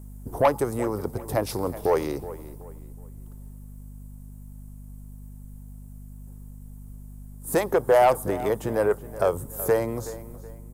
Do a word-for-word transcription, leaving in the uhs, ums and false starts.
point of view of the potential employee. Think about the Internet of, of Things